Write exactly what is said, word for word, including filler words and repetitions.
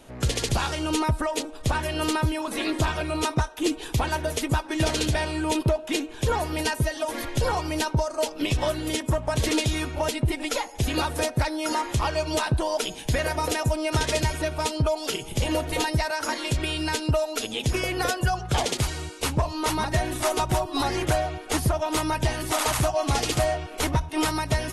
Foreign on my flow, foreign on my music, foreign on my backy. Wanna dirty Babylon, Benloom, Toki. No, me na sell out, no, me na borrow. Me only property, me live positive, yeah. Si ma fe kanyima, ale mwa tori. Pera ba me konye ma bena se fangdongi. Imuti manjara khali binandongi, binandongi. Bom mama dance, sola bom ma ibe. Isogo mama dance, sola sogo ma ibe. Ibaki mama dance.